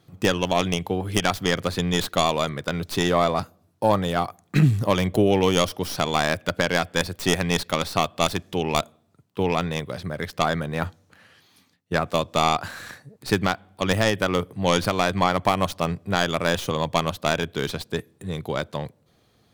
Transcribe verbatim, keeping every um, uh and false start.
tietyllä tavalla niin kuin hidasvirtaisin niska-alue, mitä nyt siinä joella on, ja olin kuullut joskus sellainen, että periaatteessa että siihen niskalle saattaa sitten tulla, tulla niin kuin esimerkiksi taimenia. Ja tota, sitten mä olin heitellyt, mulla oli sellainen, että mä aina panostan näillä reissuilla, mä panostan erityisesti, niin kuin, että on